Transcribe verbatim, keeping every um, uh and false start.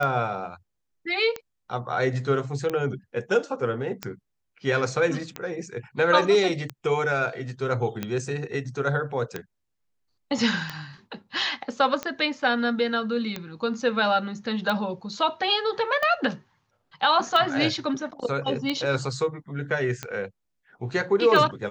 a, Sim, a, a editora funcionando. É tanto faturamento que ela só existe para isso. Na verdade, como nem é você. editora, editora Roku, devia ser editora Harry Potter. É só você pensar na Bienal do Livro. Quando você vai lá no stand da Rocco, só tem, não tem mais nada. Ela só É, existe, como você falou, só, só existe. é, eu só soube publicar isso. É. O que é O que que curioso, ela porque